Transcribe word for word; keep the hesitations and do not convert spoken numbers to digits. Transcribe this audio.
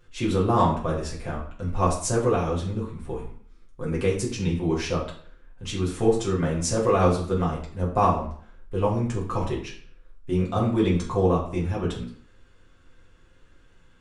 She was alarmed by this account and passed several hours in looking for him, when the gates of Geneva were shut, and she was forced to remain several hours of the night in a barn belonging to a cottage, being unwilling to call up the inhabitants.